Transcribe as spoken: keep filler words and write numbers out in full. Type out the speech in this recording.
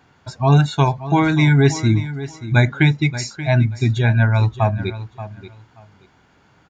was also poorly received by critics and the general public.